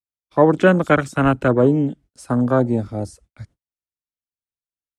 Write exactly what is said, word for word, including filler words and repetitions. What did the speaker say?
Ховор жайнд гарах санаатай Баян Сангаагийнхаас